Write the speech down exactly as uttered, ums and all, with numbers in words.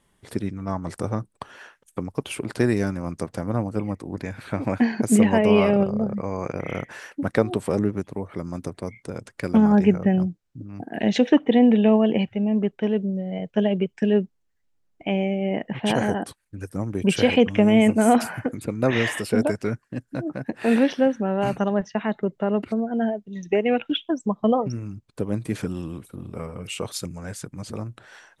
قلت لي ان انا عملتها. طب ما كنتش قلت لي يعني، ما انت بتعملها من غير ما تقول يعني. حاسس دي الموضوع حقيقة والله. اه آه، مكانته في قلبي بتروح لما انت بتقعد تتكلم اه عليها. جدا. مم. شفت الترند اللي هو الاهتمام بيطلب، طلع بيطلب. آه ف بتشحت، الاهتمام بيتشحت. بيتشحت كمان اه. النبي يا اسطى شحتت. ملهوش لازمة بقى طالما اتشحت والطلب، فما أنا بالنسبة لي ملهوش لازمة خلاص. مم. طب انتي في ال... في الشخص المناسب مثلا